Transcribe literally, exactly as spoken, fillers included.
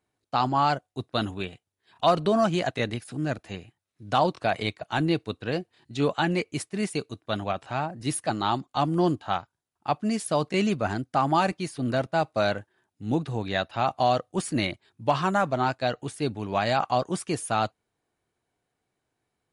Tamar उत्पन्न हुए और दोनों ही अत्यधिक सुंदर थे। दाऊद का एक अन्य पुत्र जो अन्य स्त्री से उत्पन्न हुआ था, जिसका नाम अम्नोन था, अपनी सौतेली बहन तामार की सुंदरता पर मुग्ध हो गया था और उसने बहाना बनाकर उससे बुलवाया और उसके साथ